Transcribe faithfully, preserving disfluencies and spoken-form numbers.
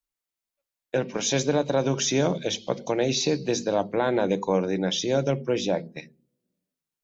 El procés de la traducció es pot conèixer des de la plana de coordinació del projecte.